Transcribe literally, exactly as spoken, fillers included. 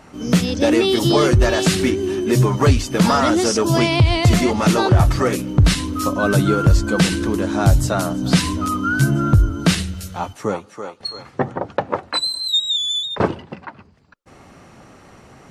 That every word that I speak liberates the minds of the weak. To you, my Lord, I pray. For all of you that's going through the hard times, I pray.